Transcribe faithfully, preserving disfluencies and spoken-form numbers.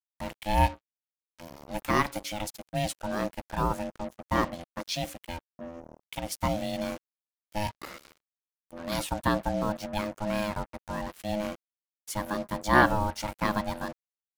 perché le carte ci restituiscono anche prove inconfutabili, pacifiche, cristalline, che non è soltanto il Moggi bianco-nero che poi alla fine si avvantaggiava o cercava di avvantaggiare